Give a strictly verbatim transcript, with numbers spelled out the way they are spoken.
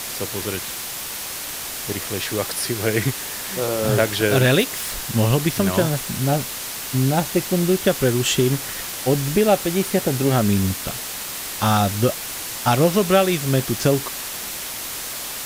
sa pozrieť rýchlejšiu akciu, hej. Uh, Takže... Relix? Mohol by som no. ťa na, na, na sekundu ťa preruším. Odbila päťdesiata druhá minúta. A, do, a rozobrali sme tu celku